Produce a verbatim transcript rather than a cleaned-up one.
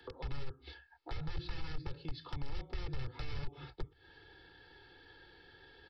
other adversaries that he's coming up with, or how the